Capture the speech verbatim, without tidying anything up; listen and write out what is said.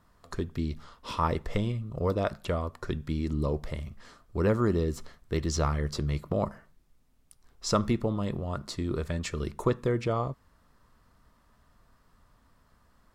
could be high paying or that job could be low paying. Whatever it is, they desire to make more. Some people might want to eventually quit their job.